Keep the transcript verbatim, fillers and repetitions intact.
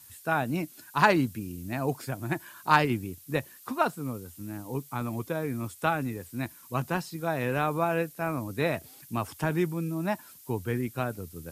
下にアイビーね、奥様ね、アイビー。で、くがつのですね、お、あの、お便りのスターにですね、私が選ばれたので、まあ、ふたりぶんのね、こう、ベリーカードとですね、